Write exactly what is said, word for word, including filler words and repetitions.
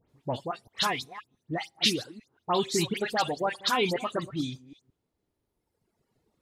บอกว่าใช่และเชื่อเอาสิ่งที่พระเจ้าบอกว่าใช่ในพระคัมภีร์